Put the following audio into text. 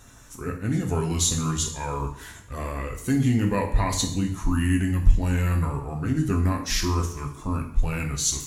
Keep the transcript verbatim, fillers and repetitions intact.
For any of our listeners are uh, thinking about possibly creating a plan, or, or maybe they're not sure if their current plan is